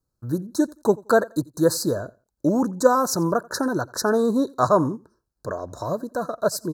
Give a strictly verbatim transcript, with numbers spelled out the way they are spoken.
विद्युत् कुक्कर् इत्यस्य ऊर्जासंरक्षणलक्षणैः अहं प्रभावितः अस्मि।